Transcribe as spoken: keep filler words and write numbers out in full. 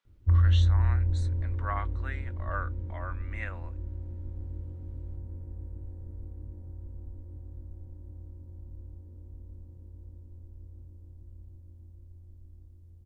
Croissants and broccoli are our meal.